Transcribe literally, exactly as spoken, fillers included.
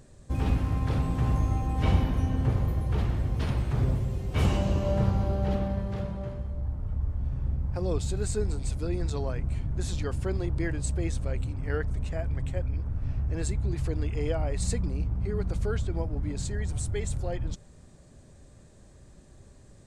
Hello, citizens and civilians alike. This is your friendly bearded space Viking, Eric the Cat McKetton, and his equally friendly A I, Signy, here with the first in what will be a series of spaceflight and